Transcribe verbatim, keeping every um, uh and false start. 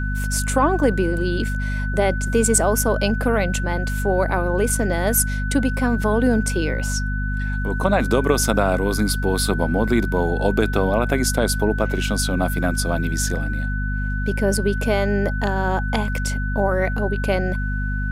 strongly believe that this is also encouragement for our listeners to become volunteers. Konať dobro sa dá rôznym spôsobom, modlitbou, obetou, ale takisto aj spolupatričnosťou na financovaní vysielania. Because we can uh, act or we can